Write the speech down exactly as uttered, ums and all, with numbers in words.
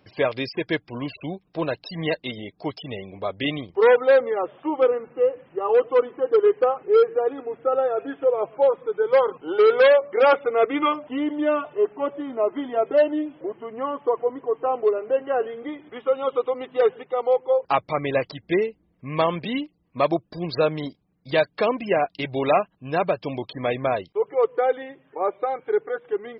F R D C P Pulusu pona kimia eye kokine ngumba Beni. Problème ya souveraineté ya autorité de l'État ezali musala ya biso la force de l'ordre. Lelo grâce na bino kimia ekoti na ville ya Beni mutu nyonso akomi kotambola ndenge alingi biso nyonso tomiki esika moko. Apamela kipe Mambi mabopunzami ya kambi ya Ebola na batomboki maimai. Soki otali ba centre presque mingi